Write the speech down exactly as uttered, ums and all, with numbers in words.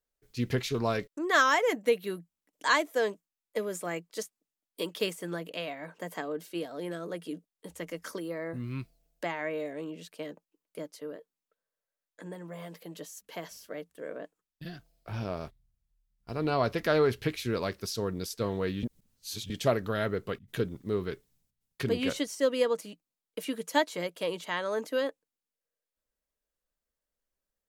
Do you picture like... No, I didn't think you... I thought it was like just encased in like air. That's how it would feel, you know? Like you, it's like a clear mm-hmm. barrier and you just can't get to it. And then Rand can just pass right through it. Yeah. Uh, I don't know. I think I always pictured it like the Sword in the Stone way. You you try to grab it, but you couldn't move it. Couldn't but you get... should still be able to... If you could touch it, can't you channel into it?